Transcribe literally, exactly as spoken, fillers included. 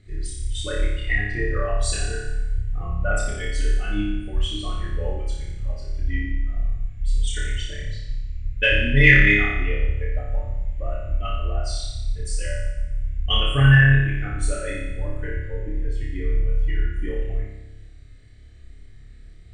is slightly canted or off center, um, that's going to exert uneven forces on your bow. It's going to cause it to do um, some strange things that you may or may not be able to pick up on, but nonetheless, it's there. On the front end, it becomes uh, even more critical because you're dealing with your field point.